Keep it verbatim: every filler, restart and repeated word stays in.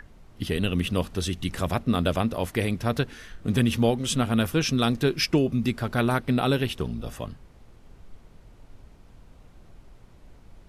Ich erinnere mich noch, dass ich die Krawatten an der Wand aufgehängt hatte, und wenn ich morgens nach einer frischen langte, stoben die Kakerlaken in alle Richtungen davon.